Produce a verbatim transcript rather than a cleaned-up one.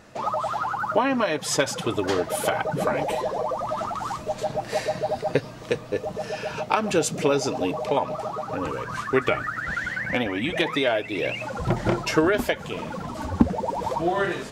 Why am I obsessed with the word fat, Frank? I'm just pleasantly plump. Anyway, we're done. Anyway, you get the idea. Terrific game. Ford is